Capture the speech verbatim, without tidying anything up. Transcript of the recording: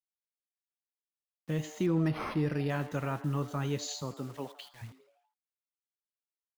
Beth yw mesuriad yr adnoddau isod yn flociau?